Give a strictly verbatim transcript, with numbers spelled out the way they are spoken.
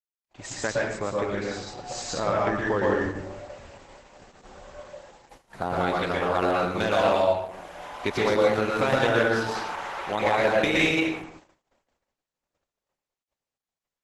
The second weapon is uh, built for you. Conway's going to run out of the middle. Gets away from the defenders. One guy at B.